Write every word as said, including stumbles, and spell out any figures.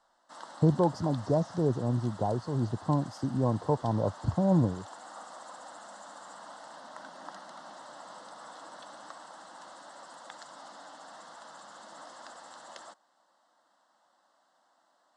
Hey folks, my guest today is Andrew Geisel. He's the current C E O and co-founder of Planly.